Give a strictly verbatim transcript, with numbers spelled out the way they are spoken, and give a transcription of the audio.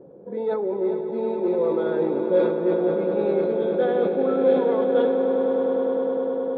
بيوم الدين وما يكذب به إلا كل معتد